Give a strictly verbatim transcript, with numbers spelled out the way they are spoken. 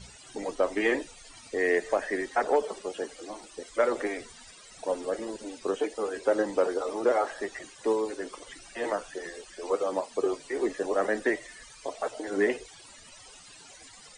como también eh, facilitar otros proyectos, ¿no? Es claro que cuando hay un proyecto de tal envergadura hace que todo el ecosistema se, se vuelva más productivo y seguramente a partir de